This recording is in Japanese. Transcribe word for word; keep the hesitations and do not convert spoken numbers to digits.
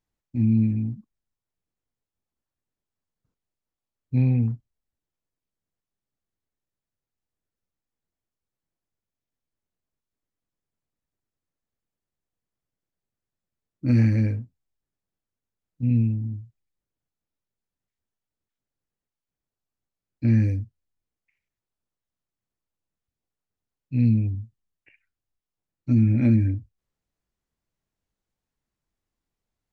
うん、うん、ええ、うん、ええ、うん、うん、